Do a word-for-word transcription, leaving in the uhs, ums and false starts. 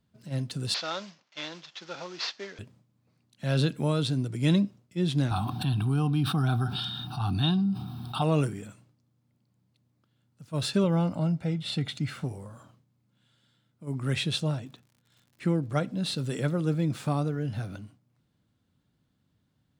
and to the Son, and to the Holy Spirit, as it was in the beginning, is now, and will be forever. Amen. Hallelujah. The Phos Hilaron on page sixty-four. O gracious light, pure brightness of the ever-living Father in heaven,